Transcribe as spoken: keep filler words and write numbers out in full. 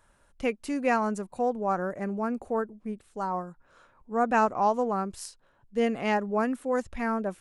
Take two gallons of cold water and one quart wheat flour. Rub out all the lumps, then add one fourth pound of